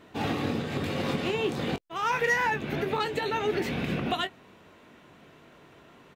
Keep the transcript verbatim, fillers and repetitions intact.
भाग रहे, तूफान चल रहा है।